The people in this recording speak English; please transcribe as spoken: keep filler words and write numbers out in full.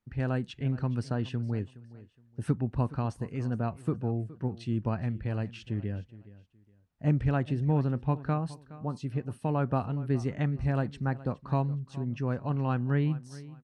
P L H in Conversation With, the football podcast that isn't about football, brought to you by M P L H Studio. M P L H is more than a podcast. Once you've hit the follow button, visit m p l h mag dot com to enjoy online reads,